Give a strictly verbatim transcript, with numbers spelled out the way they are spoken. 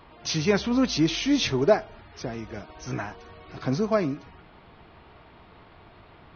体现苏州企业需求的这样一个指南，很受欢迎。